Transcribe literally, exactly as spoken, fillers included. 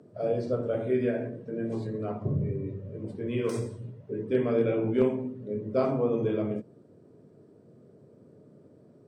a esta tragedia que tenemos en Napo. Eh, hemos tenido el tema del aluvión en Tambo, donde la